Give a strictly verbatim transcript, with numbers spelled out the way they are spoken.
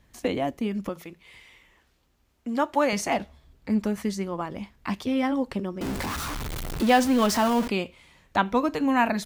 hace ya tiempo, en fin. No puede ser. Entonces digo, vale, aquí hay algo que no me encaja. Y ya os digo, es algo que tampoco tengo una respuesta